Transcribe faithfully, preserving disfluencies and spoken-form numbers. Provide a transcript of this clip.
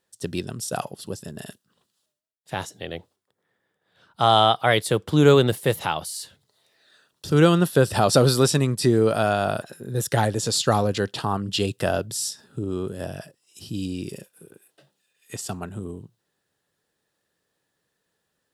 to be themselves within it. Fascinating. Uh, all right, so Pluto in the fifth house. Pluto in the fifth house. I was listening to uh, this guy, this astrologer, Tom Jacobs, who uh, he is someone who